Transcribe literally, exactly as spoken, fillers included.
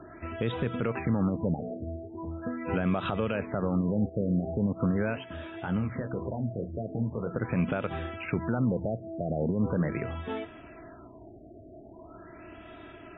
este próximo mes de mayo. La embajadora estadounidense en Naciones Unidas anuncia que Trump está a punto de presentar su plan de paz para Oriente Medio.